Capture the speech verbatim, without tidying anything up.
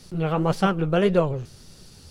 en ramassant le balai d'orge.